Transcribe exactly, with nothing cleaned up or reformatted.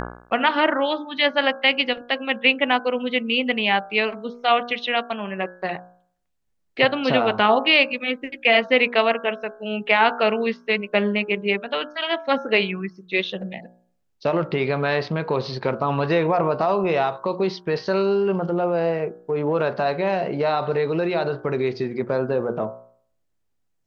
वरना हर रोज मुझे ऐसा लगता है कि जब तक मैं ड्रिंक ना करूं मुझे नींद नहीं आती है और गुस्सा और चिड़चिड़ापन होने लगता है। क्या तुम मुझे अच्छा। बताओगे कि मैं इसे कैसे रिकवर कर सकूं, क्या करूं इससे निकलने के लिए? मैं तो उससे लगा फंस गई हूँ इस सिचुएशन में। चलो ठीक है, मैं इसमें कोशिश करता हूँ। मुझे एक बार बताओगे आपका कोई स्पेशल मतलब है, कोई वो रहता है क्या, या आप रेगुलर ही आदत पड़ गई इस चीज की? पहले तो ये बताओ।